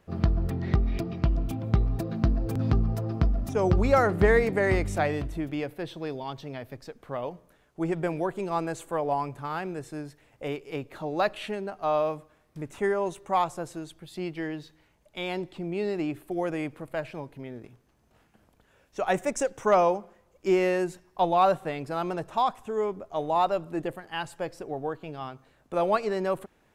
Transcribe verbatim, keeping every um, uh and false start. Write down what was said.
So we are very, very excited to be officially launching iFixit Pro. We have been working on this for a long time. This is a, a collection of materials, processes, procedures, and community for the professional community. So iFixit Pro is a lot of things, and I'm going to talk through a lot of the different aspects that we're working on. But I want you to know